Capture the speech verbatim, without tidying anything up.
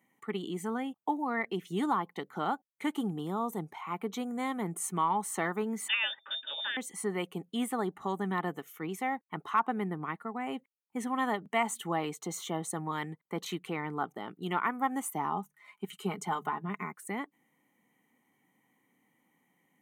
pretty easily. Or if you like to cook, cooking meals and packaging them in small servings so they can easily pull them out of the freezer and pop them in the microwave is one of the best ways to show someone that you care and love them. You know, I'm from the South, if you can't tell by my accent.